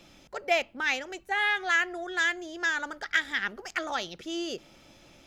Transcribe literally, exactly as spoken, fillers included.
ก็เด็กใหม่ต้องไปจ้างร้านนู้นร้านนี้มาแล้วมันก็อาหารก็ไม่อร่อยไงพี่